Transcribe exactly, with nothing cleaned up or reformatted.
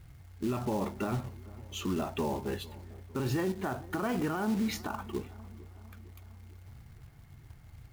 La porta, sul lato ovest, presenta tre grandi statue.